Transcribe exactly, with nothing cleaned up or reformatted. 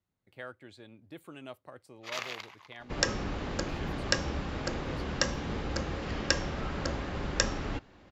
The character's in different enough parts of the level that the camera shifts.